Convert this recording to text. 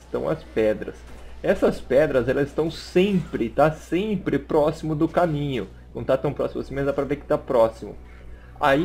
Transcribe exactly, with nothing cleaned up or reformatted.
estão as pedras. Essas pedras, elas estão sempre, tá? Sempre próximo do caminho. Não tá tão próximo assim, mas dá pra ver que tá próximo. Aí